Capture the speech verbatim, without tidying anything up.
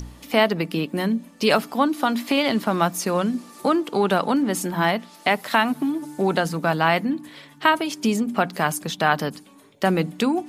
Pferde begegnen, die aufgrund von Fehlinformationen und/oder Unwissenheit erkranken oder sogar leiden, habe ich diesen Podcast gestartet, damit du